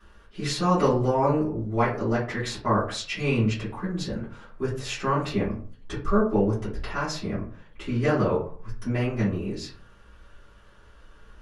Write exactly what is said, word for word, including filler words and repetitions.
He saw the long white electric sparks change to crimson with the strontium, to purple with the potassium, to yellow with the manganese.